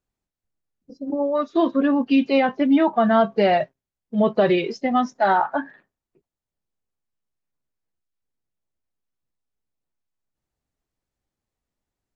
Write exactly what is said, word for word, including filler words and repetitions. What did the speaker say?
私も、そう、それを聞いてやってみようかなって思ったりしてました。